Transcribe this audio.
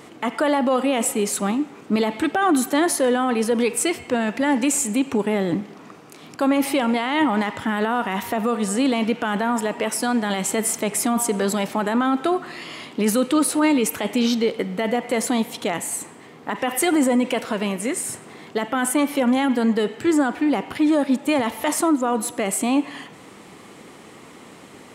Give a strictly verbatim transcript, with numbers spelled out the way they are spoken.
à collaborer à ses soins, mais la plupart du temps selon les objectifs d'un plan décidé pour elle. Comme infirmière, on apprend alors à favoriser l'indépendance de la personne dans la satisfaction de ses besoins fondamentaux, les auto-soins, les stratégies d'adaptation efficaces. À partir des années quatre-vingt-dix, la pensée infirmière donne de plus en plus la priorité à la façon de voir du patient